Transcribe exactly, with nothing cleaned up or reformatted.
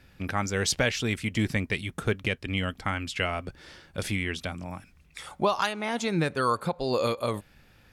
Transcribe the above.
and cons there, especially if you do think that you could get the New York Times job a few years down the line? Well, I imagine that there are a couple of, of